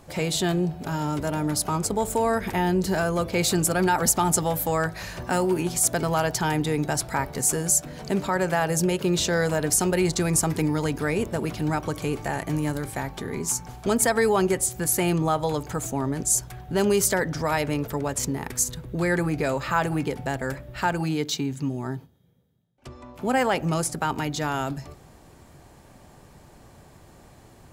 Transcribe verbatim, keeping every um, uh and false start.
Location uh, that I'm responsible for and uh, locations that I'm not responsible for. Uh, we spend a lot of time doing best practices, and part of that is making sure that if somebody is doing something really great, that we can replicate that in the other factories. Once everyone gets to the same level of performance, then we start driving for what's next. Where do we go? How do we get better? How do we achieve more? What I like most about my job